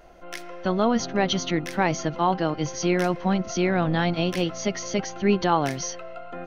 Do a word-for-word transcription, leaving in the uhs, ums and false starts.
The lowest registered price of Algo is zero point zero nine eight eight six six three dollars.